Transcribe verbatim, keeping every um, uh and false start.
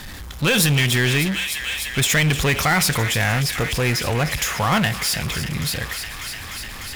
Lives in New Jersey. Was trained to play classical jazz, but plays electronic-centered music.